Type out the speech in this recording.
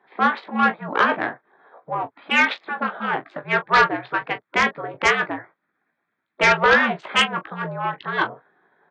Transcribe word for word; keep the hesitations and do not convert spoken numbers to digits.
First one who other will pierce through the hearts of your brothers like a deadly dagger. Their lives hang upon your tongue.